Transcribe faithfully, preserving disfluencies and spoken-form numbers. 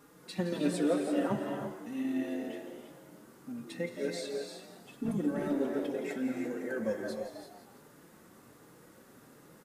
ten minutes are up now, and I'm going to take this, just move it around a little bit to make sure no more air bubbles.